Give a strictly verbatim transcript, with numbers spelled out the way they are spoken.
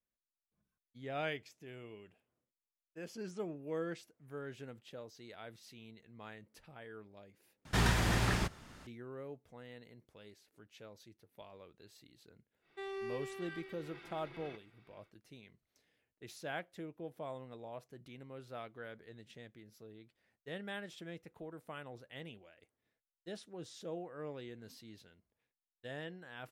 Yikes, dude. This is the worst version of Chelsea I've seen in my entire life. Zero plan in place for Chelsea to follow this season. Mostly because of Todd Boehly, who bought the team. They sacked Tuchel following a loss to Dinamo Zagreb in the Champions League, then managed to make the quarterfinals anyway. This was so early in the season. Then, after